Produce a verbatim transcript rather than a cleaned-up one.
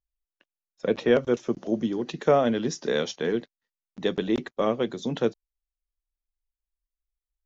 Seither wird für Probiotika eine Liste erstellt, in der belegbare Gesundheitseffekte